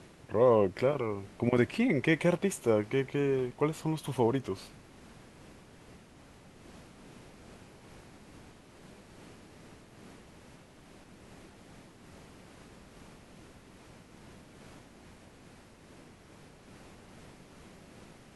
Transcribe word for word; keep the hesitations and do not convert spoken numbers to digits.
Rock, claro. ¿Como de quién? ¿Qué, qué artista? ¿Qué, qué, cuáles son los tus favoritos?